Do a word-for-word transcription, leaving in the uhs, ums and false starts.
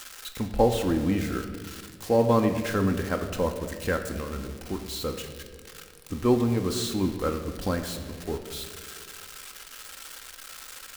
Compulsory leisure. Clawbonny determined to have a talk with the captain on an important subject. The building of a sloop out of the planks of the porpoise.